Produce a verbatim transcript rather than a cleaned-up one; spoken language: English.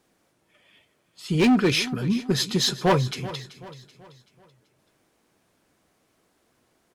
The Englishman was disappointed.